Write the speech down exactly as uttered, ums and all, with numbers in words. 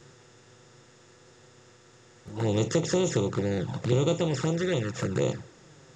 もうめちゃくちゃですよ、僕も。夜型もさんじぐらいに寝てたんで。